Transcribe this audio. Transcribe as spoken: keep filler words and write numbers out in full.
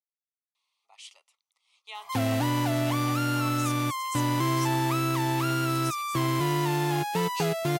Başladı. Yani